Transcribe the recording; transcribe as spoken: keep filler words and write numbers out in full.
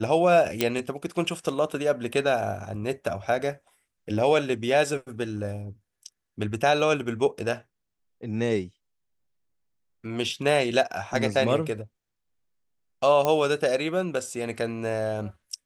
اللي هو يعني انت ممكن تكون شفت اللقطة دي قبل كده على النت او حاجة، اللي هو اللي بيعزف بال بالبتاع اللي هو اللي بالبق ده. الناي. مش ناي، لا حاجة تانية مزمار. كده. اه هو ده تقريبا، بس يعني كان